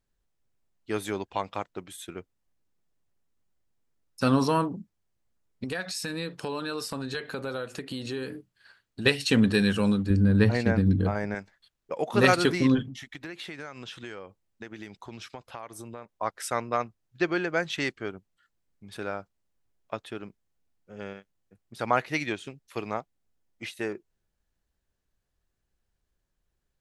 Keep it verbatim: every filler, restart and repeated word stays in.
Yazıyordu pankartta bir sürü. Sen o zaman, gerçi seni Polonyalı sanacak kadar artık iyice lehçe mi denir onun diline? Lehçe Aynen, deniliyor. aynen. Ya o kadar da Lehçe değil. konuş. Çünkü direkt şeyden anlaşılıyor. Ne bileyim konuşma tarzından, aksandan. Bir de böyle ben şey yapıyorum. Mesela atıyorum. eee, mesela markete gidiyorsun fırına. İşte